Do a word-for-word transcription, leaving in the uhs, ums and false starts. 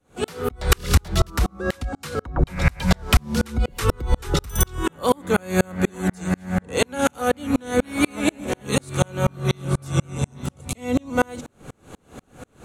Oh, girl, your beauty ain't not ordinary. It's kind of beauty I can't imagine.